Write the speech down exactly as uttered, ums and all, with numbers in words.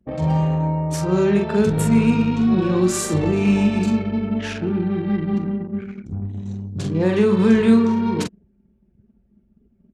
Только ты не услышишь, я люблю